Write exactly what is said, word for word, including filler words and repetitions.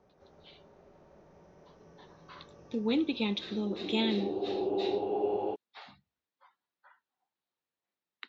The wind began to blow again.